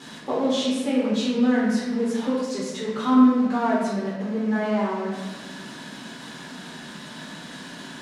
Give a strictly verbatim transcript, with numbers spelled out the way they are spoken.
What will she say when she learns who is hostess to a common guardsman at the midnight hour?